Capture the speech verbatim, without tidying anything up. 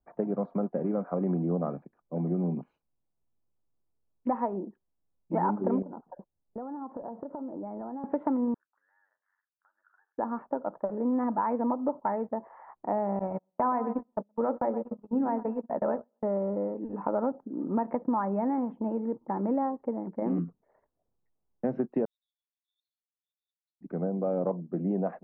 محتاجة راس مال تقريبا حوالي مليون على فكرة، او مليون ونص. ده حقيقي. لا مليون اكتر، ممكن جنيه. اكتر. لو انا هف- هصرفها من- يعني لو انا هفرشها من لا هحتاج اكتر، لان انا هبقى عايزه مطبخ وعايزه آه بتاع، وعايزه اجيب تبولات وعايزه اجيب جنين وعايزه اجيب ادوات آه لحضارات ماركات معينه عشان هي دي اللي بتعملها كده، يعني فاهم. مم. يا ستي دي كمان بقى يا رب لينا احنا